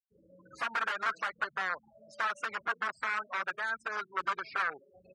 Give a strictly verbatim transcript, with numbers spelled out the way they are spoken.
somebody that looks like people start singing football song, or the dancers will do the show.